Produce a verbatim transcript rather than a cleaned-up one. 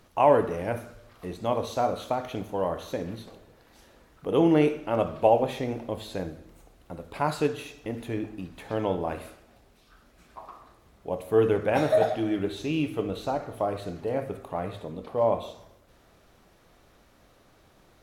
Our death is not a satisfaction for our sins, but only an abolishing of sin and a passage into eternal life. What further benefit do we receive from the sacrifice and death of Christ on the cross?